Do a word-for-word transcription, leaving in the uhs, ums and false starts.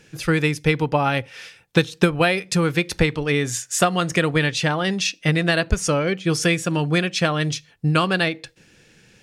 through these people by the the way to evict people is someone's going to win a challenge, and in that episode, you'll see someone win a challenge, nominate